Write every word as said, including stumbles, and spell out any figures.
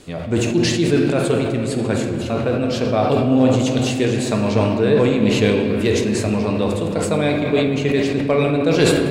Być uczciwym, pracowitym i słuchać ludzi. Na pewno trzeba odmłodzić, odświeżyć samorządy. Boimy się wiecznych samorządowców, tak samo jak i boimy się wiecznych parlamentarzystów.